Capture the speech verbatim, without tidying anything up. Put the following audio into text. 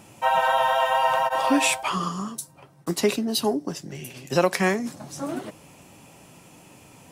Hush, Pop. I'm taking this home with me. Is that okay? Absolutely.